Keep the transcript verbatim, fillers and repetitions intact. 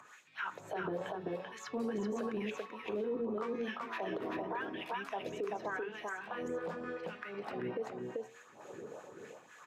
This woman is a beautiful blue, lonely and brown. I think I've seen her eyes.